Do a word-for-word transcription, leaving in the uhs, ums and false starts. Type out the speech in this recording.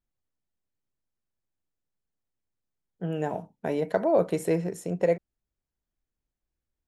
Não, aí acabou, que você você entrega